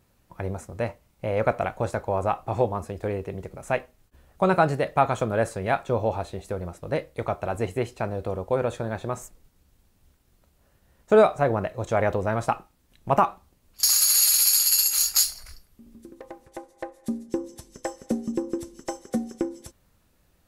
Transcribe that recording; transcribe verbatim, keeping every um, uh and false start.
ありますので、えー、よかったらこうした小技、パフォーマンスに取り入れてみてください。こんな感じでパーカッションのレッスンや情報を発信しておりますので、よかったらぜひぜひチャンネル登録をよろしくお願いします。それでは最後までご視聴ありがとうございました。また